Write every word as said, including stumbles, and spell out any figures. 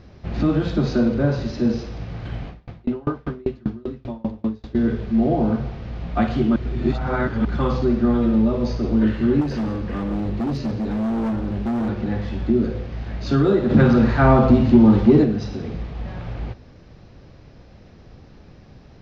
Phil Driscoll said it best. He says, in order for me to really follow the Holy Spirit more, I keep my heart constantly growing in the levels so that when He breathes on, on me to do something, I know what I'm going to do and I can actually do it. So it really depends on how deep you want to get in this thing.